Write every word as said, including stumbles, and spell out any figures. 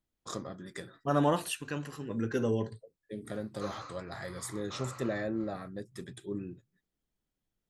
فخم قبل كده. انا ما رحتش مكان فخم قبل كده برضه. يمكن انت رحت ولا حاجه، اصل شفت العيال على النت بتقول